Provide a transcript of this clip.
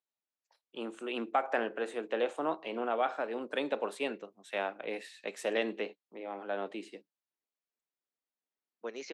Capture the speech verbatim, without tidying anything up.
impactan el precio del teléfono en una baja de un treinta por ciento. O sea, es excelente, digamos, la noticia. Buenísimo.